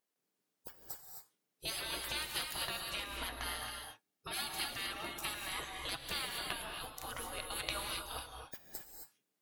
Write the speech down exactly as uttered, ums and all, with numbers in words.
Yamo tye ka kelo tin mada man kabedo mukene lapiny madongo obuto wi odi owego.